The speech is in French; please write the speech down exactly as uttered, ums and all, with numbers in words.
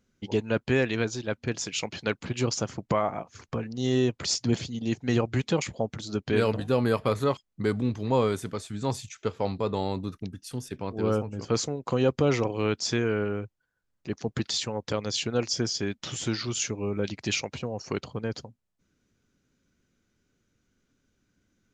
Il gagne l'A P L et vas-y, l'A P L c'est le championnat le plus dur, ça faut pas, faut pas le nier. En plus, il doit finir les meilleurs buteurs, je crois, en plus de P L, Meilleur non? buteur, meilleur passeur. Mais bon, pour moi, euh, c'est pas suffisant. Si tu performes pas dans d'autres compétitions, c'est pas Ouais, intéressant, mais tu de toute vois. façon, quand il y a pas, genre, euh, tu sais, euh, les compétitions internationales, tu sais, c'est tout se joue sur euh, la Ligue des Champions, hein, faut être honnête, hein.